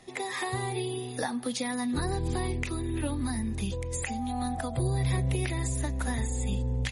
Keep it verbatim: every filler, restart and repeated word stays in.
ke hari, lampu jalan malam vibe pun romantik, senyuman kau buat hati rasa klasik.